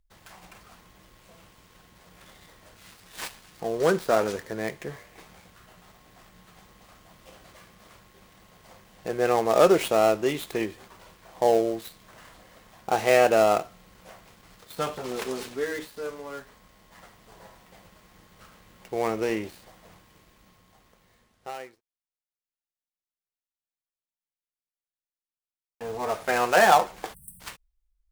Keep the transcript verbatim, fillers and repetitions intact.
on one side of the connector, and then on the other side, these two holes, I had uh, something that looked very similar to one of these. And what I found out